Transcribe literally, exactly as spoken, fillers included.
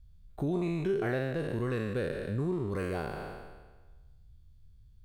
கூனின்று அளந்த குறளென்ப நூறு முறையார்